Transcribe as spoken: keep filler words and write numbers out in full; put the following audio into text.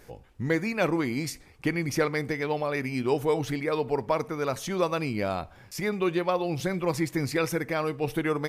Medina Ruiz, quien inicialmente quedó malherido, fue auxiliado por parte de la ciudadanía, siendo llevado a un centro asistencial cercano y posteriormente